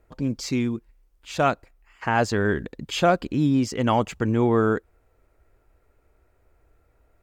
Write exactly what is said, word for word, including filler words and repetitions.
talking to Chuck Hazard. Chuck is an entrepreneur